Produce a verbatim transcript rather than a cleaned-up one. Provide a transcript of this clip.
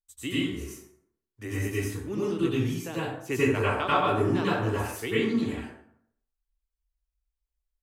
Sí, desde su punto de vista se trataba de una blasfemia.